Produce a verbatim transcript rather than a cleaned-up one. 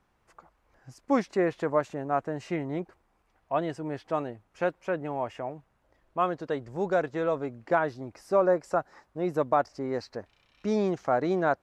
Spójrzcie jeszcze właśnie na ten silnik. On jest umieszczony przed przednią osią. Mamy tutaj dwugardzielowy gaźnik Solexa. No i zobaczcie jeszcze Pininfarina